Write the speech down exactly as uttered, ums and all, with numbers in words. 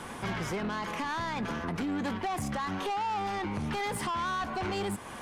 Cause they're my kind, I do the best I can, and it's hard for me to